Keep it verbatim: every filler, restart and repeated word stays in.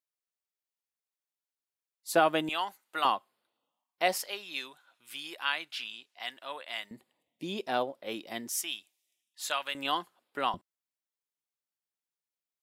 Sauvignon Blanc, S A U V I G N O N B L A N C, Sauvignon Blanc.